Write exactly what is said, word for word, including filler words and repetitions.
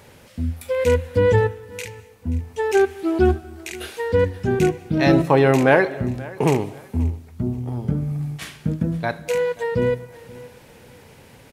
And for your milk, cut.